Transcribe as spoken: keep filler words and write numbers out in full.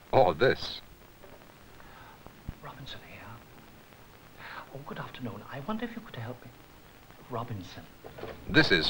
Or this. Robinson here. Oh, good afternoon. I wonder if you could help me. Robinson. This is